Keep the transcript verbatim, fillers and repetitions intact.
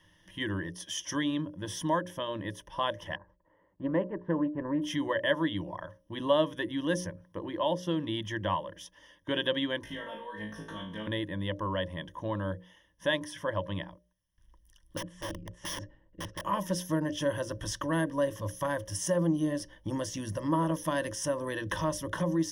computer, it's stream. The smartphone, it's podcast. You make it so we can reach you wherever you are. We love that you listen, but we also need your dollars. Go to W N P R dot org and click on Donate in the upper right-hand corner. Thanks for helping out. Let's see. It's, if the office furniture has a prescribed life of five to seven years, you must use the modified accelerated cost recovery